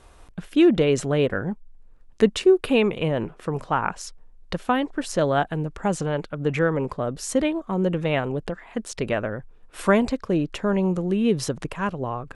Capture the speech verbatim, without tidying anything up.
A few days later, the two came in from class to find Priscilla and the president of the German club sitting on the divan with their heads together, frantically turning the leaves of the catalog.